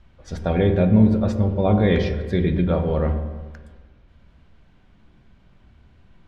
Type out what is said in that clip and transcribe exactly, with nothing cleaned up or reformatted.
составляет одну из основополагающих целей договора.